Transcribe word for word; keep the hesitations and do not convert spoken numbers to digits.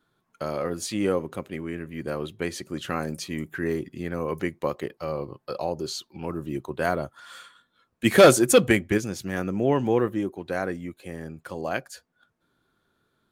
uh, or the C E O of a company we interviewed that was basically trying to create, you know, a big bucket of all this motor vehicle data, because it's a big business, man. The more motor vehicle data you can collect,